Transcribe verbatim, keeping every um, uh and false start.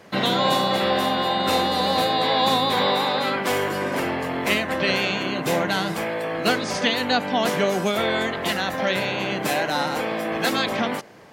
Lord, every day, Lord, I learn to stand upon your word, and I pray that I, that I come